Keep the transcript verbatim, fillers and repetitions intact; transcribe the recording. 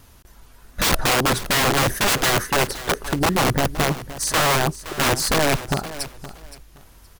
Pepper was born in Philadelphia to William Pepper, Sarah, and Sarah Platt.